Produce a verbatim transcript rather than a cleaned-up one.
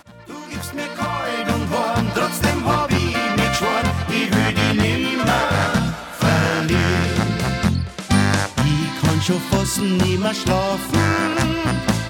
Du gibst mir kalt und warm, trotzdem hab ich mir geschworen, ich will dich nimmer verlieren. Ich kann schon fast nimmer schlafen,